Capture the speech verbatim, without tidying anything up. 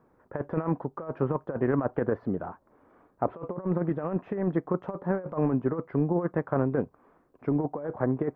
베트남 국가주석 자리를 맡게 됐습니다. 앞서 도럼서 기장은 취임 직후 첫 해외 방문지로 중국을 택하는 등 중국과의 관계